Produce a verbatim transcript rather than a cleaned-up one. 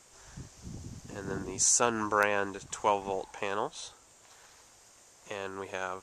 and then the Sun brand twelve volt panels, and we have